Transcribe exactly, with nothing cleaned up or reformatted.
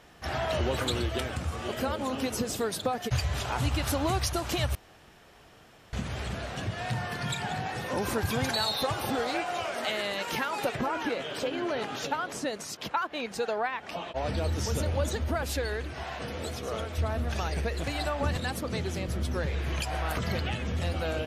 It wasn't really a game. Well, Conwell gets his first bucket. He gets a look, still can't. oh for three now from three, and count the bucket. Jalen Johnson skying to the rack. Oh, I got the was it wasn't pressured. That's right. So tried her mind, but, but you know what? And that's what made his answers great, in my opinion. And the